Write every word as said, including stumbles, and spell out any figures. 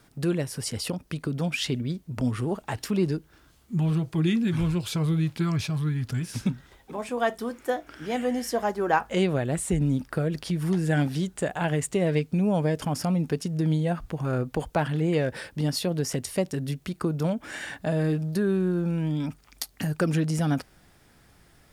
de l'association Picodon chez lui. Bonjour à tous les deux. Bonjour Pauline et bonjour chers auditeurs et chères auditrices. Bonjour à toutes, bienvenue sur Radio-La. Et voilà, c'est Nicole qui vous invite à rester avec nous. On va être ensemble une petite demi-heure pour, pour parler euh, bien sûr de cette fête du Picodon, euh, de, euh, comme je le disais en introduction,